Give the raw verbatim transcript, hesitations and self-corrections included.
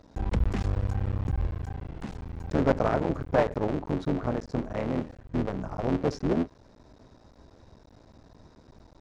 Die Übertragung bei Drogenkonsum kann es zum einen über Nahrung passieren.